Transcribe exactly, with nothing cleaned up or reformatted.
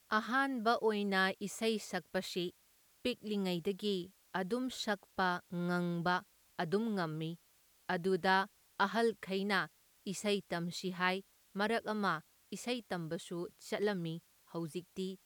ꯑꯍꯥꯟꯕ ꯑꯣꯏꯅ ꯏꯁꯩ ꯁꯛꯄꯁꯤ ꯄꯤꯛꯂꯤꯉꯩꯗꯒꯤ ꯑꯗꯨꯝ ꯁꯛꯄ ꯉꯪꯕ ꯑꯗꯨꯝ ꯉꯝꯃꯤ, ꯑꯗꯨꯗ ꯑꯍꯜꯈꯩꯅ ꯏꯁꯩ ꯇꯝꯁꯤ ꯍꯥꯏ, ꯃꯔꯛ ꯑꯃ ꯏꯁꯩ ꯇꯝꯕꯁꯨ ꯆꯠꯂꯝꯃꯤ, ꯍꯧꯖꯤꯛꯇꯤ